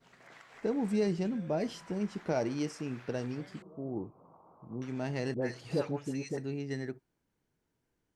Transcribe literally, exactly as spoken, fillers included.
Estamos viajando bastante, cara. E assim, pra mim que, pô, de uma realidade que eu só consegui sair do Rio de Janeiro